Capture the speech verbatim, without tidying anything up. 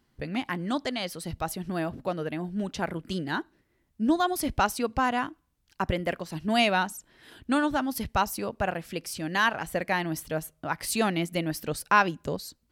a no tener esos espacios nuevos cuando tenemos mucha rutina, no damos espacio para aprender cosas nuevas, no nos damos espacio para reflexionar acerca de nuestras acciones, de nuestros hábitos.